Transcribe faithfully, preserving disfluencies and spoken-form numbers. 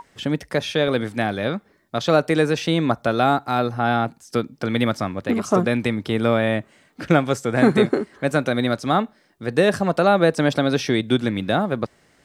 שמתקשר למבנה הלב, ועכשיו להטיל איזושהי מטלה על התלמידים עצמם, בתגיד סטודנטים, כאילו כולם פה סטודנטים, בעצם התלמידים עצמם, ודרך המטלה בעצם יש להם איזשהו עידוד למידה,